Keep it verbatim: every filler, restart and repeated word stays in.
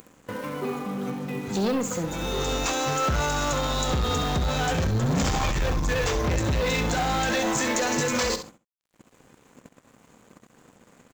İyi misin?